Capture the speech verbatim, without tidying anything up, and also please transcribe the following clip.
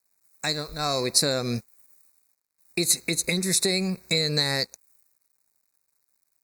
I don't know. It's um, it's it's interesting in that